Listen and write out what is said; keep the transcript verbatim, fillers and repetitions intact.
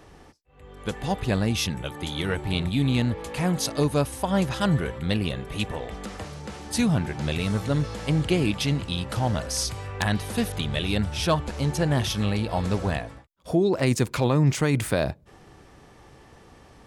The population of the European Union counts over five hundred million people. two hundred million of them engage in e-commerce, and fifty million shop internationally on the web. Hall eight of Cologne Trade Fair.